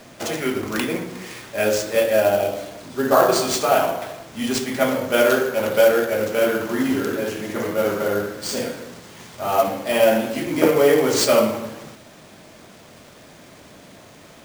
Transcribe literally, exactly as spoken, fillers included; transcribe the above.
Particularly the breathing, as uh, regardless of style, you just become a better and a better and a better breather as you become a better, better singer. Um, and you can get away with some